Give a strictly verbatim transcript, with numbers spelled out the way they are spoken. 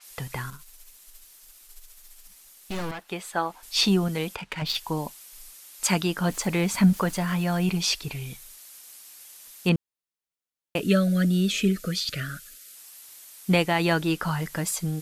도다. 여호와께서 시온을 택하시고 자기 거처를 삼고자 하여 이르시기를 이는 영원히 쉴 곳이라. 내가 여기 거할 것은